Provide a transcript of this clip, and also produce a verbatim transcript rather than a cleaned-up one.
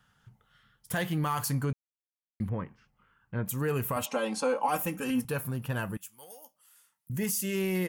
It's taking marks and good points. And it's really frustrating. So I think that he definitely can average more. This year,